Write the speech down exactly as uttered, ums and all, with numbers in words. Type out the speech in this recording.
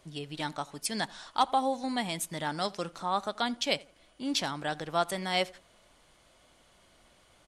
Եվ իր անկախությունը ապահովում է հենց նրանով, որ քաղաքական չէ, ինչը ամրագրված է նաև